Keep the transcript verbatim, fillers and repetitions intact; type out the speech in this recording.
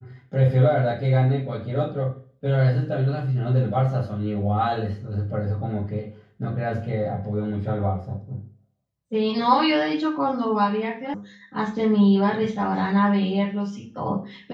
Prefiero la verdad que gane cualquier otro, pero a veces también los aficionados del Barça son iguales, entonces por eso como que no creas que apoyo mucho al Barça, pues. Sí, no, yo de hecho cuando había clases hasta me iba al restaurante a verlos y todo.